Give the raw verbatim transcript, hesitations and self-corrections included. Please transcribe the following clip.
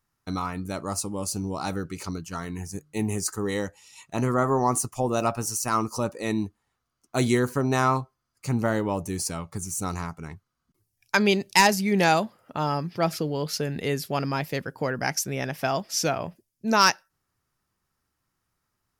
my mind that Russell Wilson will ever become a Giant in his, in his career. And whoever wants to pull that up as a sound clip in a year from now can very well do so, because it's not happening. I mean, as you know, um, Russell Wilson is one of my favorite quarterbacks in the N F L. So not